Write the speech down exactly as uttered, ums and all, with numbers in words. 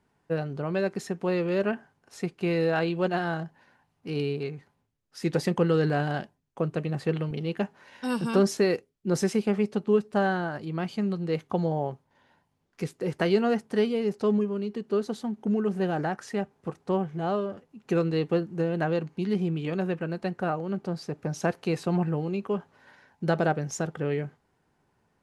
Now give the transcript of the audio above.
de Andrómeda que se puede ver si es que hay buena eh, situación con lo de la contaminación lumínica. Ajá. Entonces, no sé si es que has visto tú esta imagen donde es como que est- está lleno de estrellas y es todo muy bonito y todo eso son cúmulos de galaxias por todos lados, que donde pues, deben haber miles y millones de planetas en cada uno, entonces pensar que somos los únicos da para pensar, creo yo.